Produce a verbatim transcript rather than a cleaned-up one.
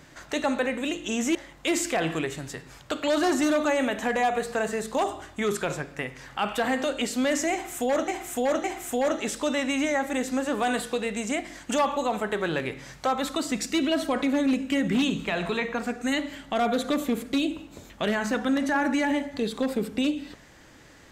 तो comparatively easy इस calculation से। तो क्लोजेस्ट जीरो का ये मेथड है, आप इस तरह से इसको यूज कर सकते हैं। आप चाहे तो इसमें से फोर्थ फोर्थ फोर्थ इसको दे दीजिए या फिर इसमें से वन इसको दे दीजिए, जो आपको कंफर्टेबल लगे। तो आप इसको सिक्सटी प्लस फोर्टी फाइव लिख के भी कैलकुलेट कर सकते हैं, और आप इसको फिफ्टी और यहां से अपन ने चार दिया है तो इसको फिफ्टी